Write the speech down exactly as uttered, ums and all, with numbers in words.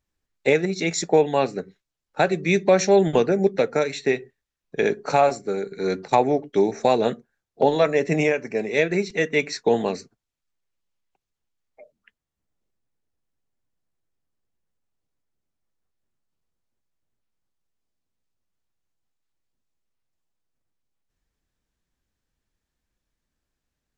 Evde hiç eksik olmazdı. Hadi büyükbaş olmadı. Mutlaka işte e, kazdı, e, tavuktu falan. Onların etini yerdik yani. Evde hiç et eksik olmazdı.